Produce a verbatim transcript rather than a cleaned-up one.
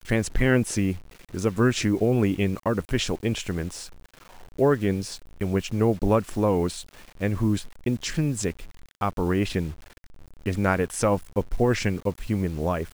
Transparency is a virtue only in artificial instruments, organs in which no blood flows, and whose intrinsic operation is not itself a portion of human life.